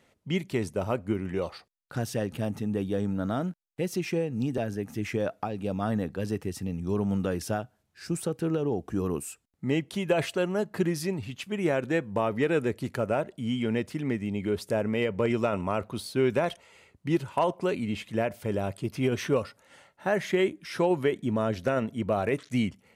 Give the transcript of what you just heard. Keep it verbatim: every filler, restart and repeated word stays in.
bir kez daha görülüyor. Kassel kentinde yayımlanan Hessische Niedersächsische Allgemeine gazetesinin yorumunda ise şu satırları okuyoruz. Mevkidaşlarına krizin hiçbir yerde Bavyera'daki kadar iyi yönetilmediğini göstermeye bayılan Markus Söder, bir halkla ilişkiler felaketi yaşıyor. Her şey şov ve imajdan ibaret değil.